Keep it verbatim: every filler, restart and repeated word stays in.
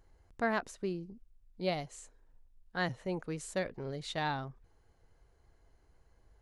Perhaps we... Yes, I think we certainly shall.